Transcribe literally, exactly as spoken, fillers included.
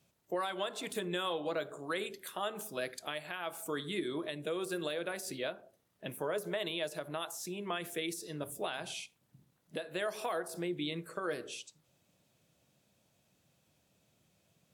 For I want you to know what a great conflict I have for you and those in Laodicea, and for as many as have not seen my face in the flesh, that their hearts may be encouraged,